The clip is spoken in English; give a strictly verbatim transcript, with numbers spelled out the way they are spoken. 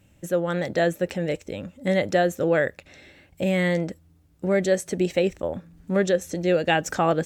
is the one that does the convicting, and it does the work. And we're just to be faithful. We're just to do what God's called us